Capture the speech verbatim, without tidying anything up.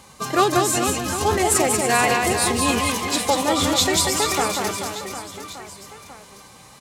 Produzir, comercializar e consumir de forma justa e sustentável.